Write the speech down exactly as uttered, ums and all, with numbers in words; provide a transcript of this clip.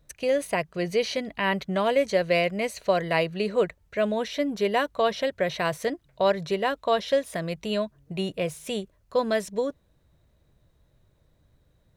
skills एक्वीज़िशन and knowledge awareness for livelihood promotion जिला कौशल प्रशासन और जिला कौशल समितियों डी एस सी को मजबूत